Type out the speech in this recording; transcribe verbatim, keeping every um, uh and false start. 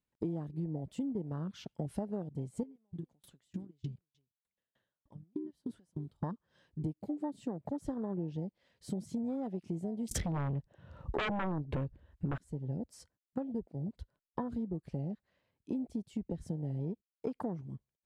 et argumente une démarche en faveur des éléments de construction légers. En mille neuf cent soixante-trois, des conventions concernant le jet sont signées avec les industriels, au nom de Marcel Lotz, Paul de Ponte, Henri Beauclerc, Intitu Personae et conjoints.